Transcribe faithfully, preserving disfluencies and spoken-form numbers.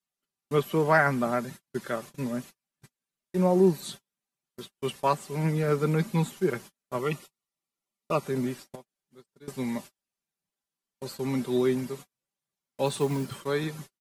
Uma pessoa vai andar de carro, não é? E não há luzes. As pessoas passam e a da noite não se vê. Está bem? Tratem disso. Das três, uma. Ou sou muito lindo, ou sou muito feio,